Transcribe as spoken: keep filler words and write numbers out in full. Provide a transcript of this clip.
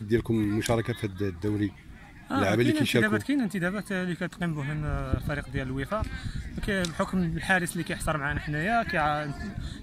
ديالكم المشاركه في هذا الدوري؟ اللعابه اللي كيشاركوا كاين انتدابات اللي كتقيم بهم الفريق ديال الوفاق بحكم الحارس اللي كيحضر معنا حنايا